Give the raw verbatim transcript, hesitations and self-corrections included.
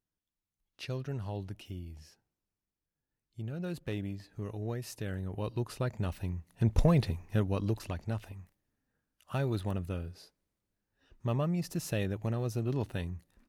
Children hold the keys. You know those babies who are always staring at what looks like nothing and pointing at what looks like nothing? I was one of those. My mum used to say that when I was a little thing,